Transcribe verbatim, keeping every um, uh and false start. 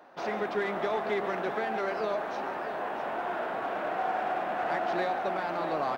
Between goalkeeper and defender it looked. Actually off the man on the line.